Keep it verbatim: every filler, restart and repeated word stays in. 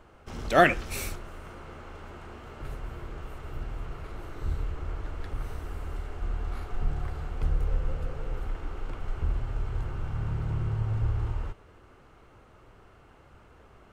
Darn it.